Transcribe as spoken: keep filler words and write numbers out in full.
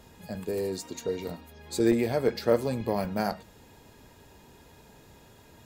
And there's the treasure. So there you have it, travelling by map.